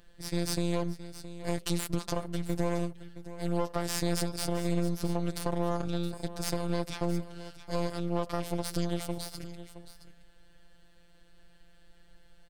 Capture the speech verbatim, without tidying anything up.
سياسيا، كيف بيقرأ بالبداية الواقع السياسي الإسرائيلي، ثم بنتفرع للتساؤلات حول الواقع الفلسطيني الفلسطيني